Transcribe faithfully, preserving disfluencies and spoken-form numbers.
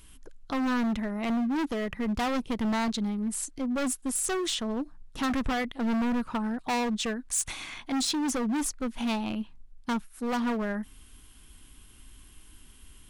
alarmed her and withered her delicate imaginings. It was the social counterpart of a motor car, all jerks, and she was a wisp of hay, a flower.